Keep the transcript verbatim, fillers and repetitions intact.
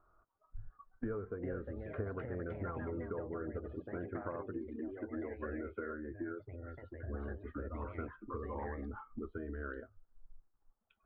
The other thing is, is the camera game has now moved over into the suspension property. It used to be over in this area here. And it just made more sense to put it all in the same area.